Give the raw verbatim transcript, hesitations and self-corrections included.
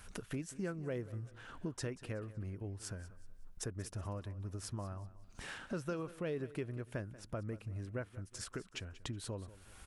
that feeds the young ravens will take care of me also," said Mister Harding with a smile, as though afraid of giving offence by making his reference to Scripture too solemn.